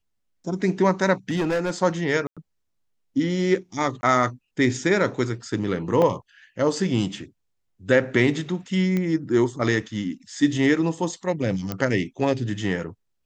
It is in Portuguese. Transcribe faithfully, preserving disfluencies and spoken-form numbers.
O cara tem que ter uma terapia, né? Não é só dinheiro. E a, a terceira coisa que você me lembrou é o seguinte: depende do que eu falei aqui. Se dinheiro não fosse problema, mas peraí, quanto de dinheiro?